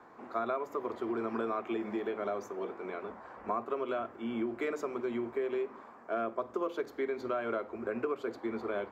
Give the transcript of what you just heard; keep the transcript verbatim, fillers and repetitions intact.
കാലാവസ്ഥ കുറച്ചുകൂടി നമ്മുടെ നാട്ടിലെ ഇന്ത്യയിലെ കാലാവസ്ഥ പോലെ തന്നെയാണ്. മാത്രമല്ല ഈ യു കെനെ സംബന്ധിച്ച് യു കെയിൽ പത്ത് വർഷം എക്സ്പീരിയൻസ്ഡ് ആയ ഒരാൾക്കും രണ്ട് വർഷം എക്സ്പീരിയൻസ്ഡ് ആയ